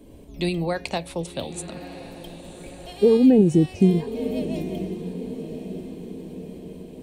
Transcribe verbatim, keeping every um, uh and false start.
doing work that fulfills them. Eu menzitina.